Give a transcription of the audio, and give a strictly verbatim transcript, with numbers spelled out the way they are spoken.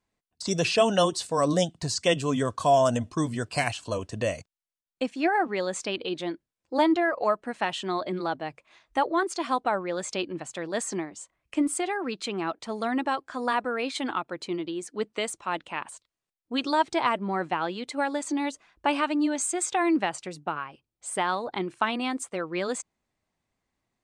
See the show notes for a link to schedule your call and improve your cash flow today. If you're a real estate agent, lender, or professional in Lubbock that wants to help our real estate investor listeners, consider reaching out to learn about collaboration opportunities with this podcast. We'd love to add more value to our listeners by having you assist our investors buy, sell, and finance their real estate.